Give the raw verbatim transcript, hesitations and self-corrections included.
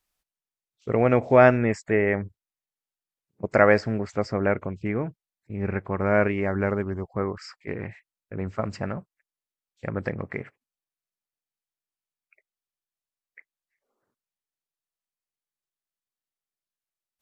Pero bueno, Juan, este, otra vez un gustazo hablar contigo y recordar y hablar de videojuegos que de la infancia, ¿no? Ya me tengo que ir.